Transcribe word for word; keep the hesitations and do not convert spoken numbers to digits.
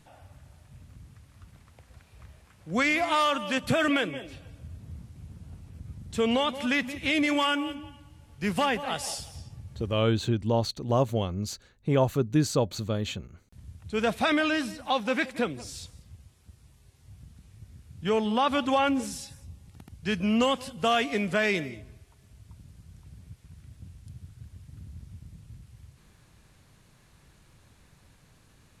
We are determined to not let anyone divide us. To those who'd lost loved ones, he offered this observation. To the families of the victims, your loved ones did not die in vain.